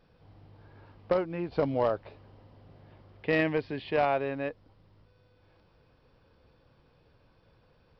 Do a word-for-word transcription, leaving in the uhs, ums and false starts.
Boat needs some work. Canvas is shot in it.